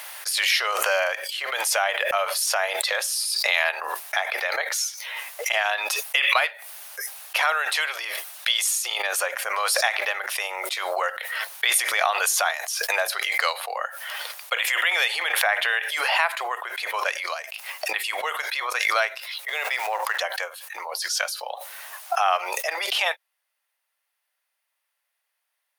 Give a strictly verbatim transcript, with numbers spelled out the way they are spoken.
to show the human side of scientists and academics. And it might counterintuitively be seen as like the most academic thing to work basically on the science, and that's what you go for. But if you bring the human factor, you have to work with people that you like. And if you work with people that you like, you're going to be more productive and more successful. Um, and we can't